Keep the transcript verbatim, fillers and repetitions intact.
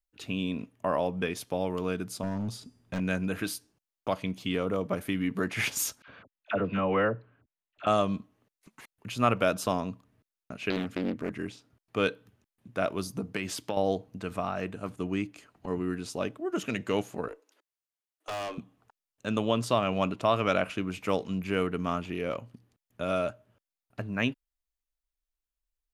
thirteen are all baseball related songs, and then there's fucking Kyoto by Phoebe Bridgers out of nowhere, um, which is not a bad song. Not shading Phoebe Bridgers, but that was the baseball divide of the week, where we were just like, we're just gonna go for it. Um, and the one song I wanted to talk about actually was Joltin' Joe DiMaggio, uh, a nineteen